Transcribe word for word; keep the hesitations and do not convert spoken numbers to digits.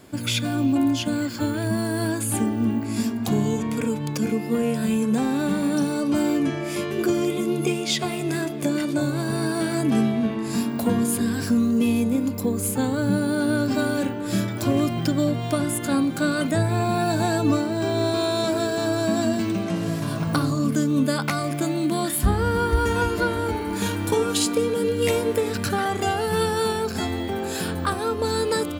Ақшамын жағасың, құлпырып тұр ғой айналам, гүліндей шайнап даланың, қосағың менен қосағар, құтты боп басқан қадамың. Алдыңда алтын босаған, қош деймін енді қарағым, аманат